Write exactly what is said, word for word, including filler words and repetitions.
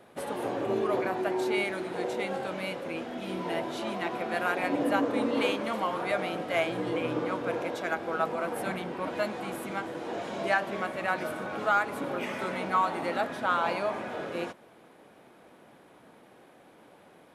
Questo futuro grattacielo di duecento metri in Cina che verrà realizzato in legno, ma ovviamente è in legno perché c'è la collaborazione importantissima di altri materiali strutturali, soprattutto nei nodi dell'acciaio.